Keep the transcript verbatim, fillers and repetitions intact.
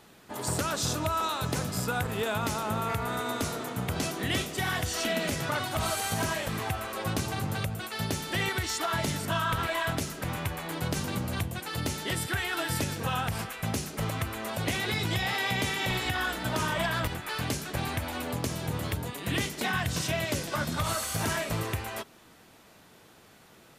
Сошла, как заря, летящей походкой ты вышла из мая и скрылась из глаз. Или не я твоя, летящей походкой.